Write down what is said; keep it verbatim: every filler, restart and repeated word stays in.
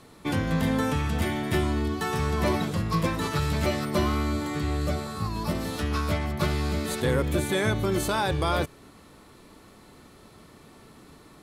Stare up to step and side by